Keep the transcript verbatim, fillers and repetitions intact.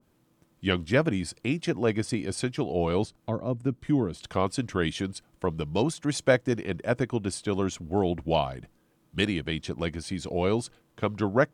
Youngevity's Ancient Legacy essential oils are of the purest concentrations from the most respected and ethical distillers worldwide. Many of Ancient Legacy's oils come direct